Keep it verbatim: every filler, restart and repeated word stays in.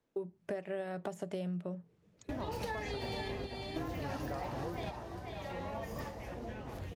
O per passatempo? No, per passatempo.